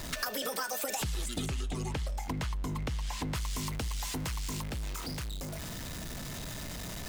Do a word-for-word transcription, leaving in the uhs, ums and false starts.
I'll weave a wobble for that.